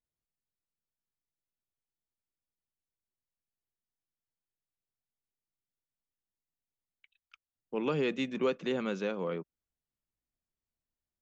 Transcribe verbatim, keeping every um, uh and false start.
والله هي دي دلوقتي ليها مزايا وعيوب.